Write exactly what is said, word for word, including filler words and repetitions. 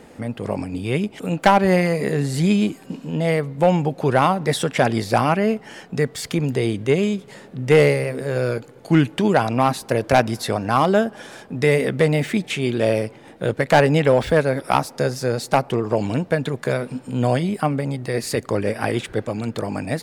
Parlamentul României, în care zi ne vom bucura de socializare, de schimb de idei, de uh, cultura noastră tradițională, de beneficiile pe care ni le oferă astăzi statul român, pentru că noi am venit de secole aici pe pământ românesc